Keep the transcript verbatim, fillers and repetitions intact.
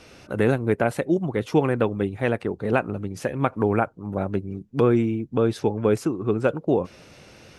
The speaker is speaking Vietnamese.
Ở đấy là người ta sẽ úp một cái chuông lên đầu mình, hay là kiểu cái lặn là mình sẽ mặc đồ lặn và mình bơi bơi xuống với sự hướng dẫn của